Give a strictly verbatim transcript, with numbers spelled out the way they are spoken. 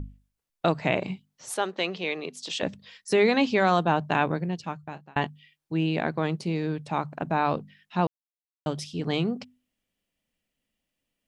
Okay, something here needs to shift. So you're going to hear all about that. We're going to talk about that. We are going to talk about how healing